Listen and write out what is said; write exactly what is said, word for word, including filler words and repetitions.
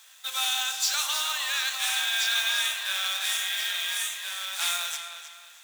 بچه های